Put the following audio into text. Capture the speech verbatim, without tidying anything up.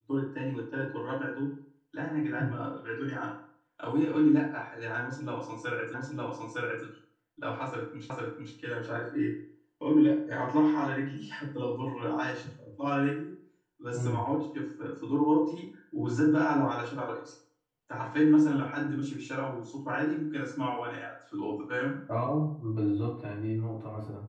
الدور التاني والتالت والرابع دول، لا انا يا جدعان ما ابعدوني عنه. او يقول لي لا يعني مثلا لو اسانسير عطل، مثلا لو اسانسير عطل، لو حصلت مش حصلت مشكله مش عارف ايه، اقول له لا يعني هطلعها على رجلي حتى لو دور عاشر هطلع على رجلي، بس ما مم. اقعدش في في دور واطي، وبالذات بقى لو على شارع رئيسي. انت عارفين مثلا لو حد ماشي في الشارع وصوته عالي ممكن اسمعه وانا قاعد في الاوضه، فاهم؟ اه بالظبط، يعني دي نقطة مثلا.